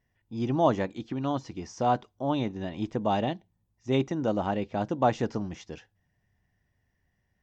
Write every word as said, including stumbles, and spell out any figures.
yirmi Ocak iki bin on sekiz saat on yediden itibaren Zeytin Dalı Harekatı başlatılmıştır.